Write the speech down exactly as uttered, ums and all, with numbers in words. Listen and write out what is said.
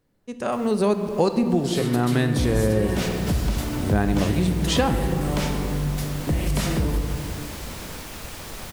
התאהבנו, זה עוד, עוד דיבור של מאמן ש... ואני מרגיש בושה.